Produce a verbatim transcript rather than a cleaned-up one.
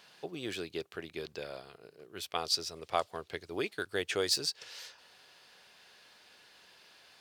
We usually get pretty good uh, responses on the popcorn pick of the week or great choices.